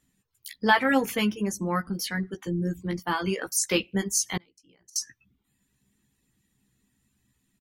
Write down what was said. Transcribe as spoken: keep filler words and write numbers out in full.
Lateral thinking is more concerned with the movement value of statements and ideas.